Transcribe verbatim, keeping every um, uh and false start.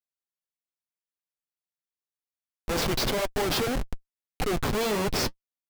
This week's Torah portion concludes